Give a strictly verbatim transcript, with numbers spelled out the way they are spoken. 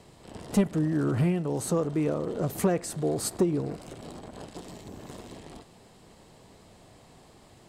temper your handle so it'll be a, a flexible steel.